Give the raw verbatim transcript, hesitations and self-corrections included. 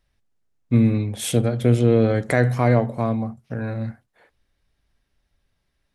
嗯，是的，就是该夸要夸嘛。嗯，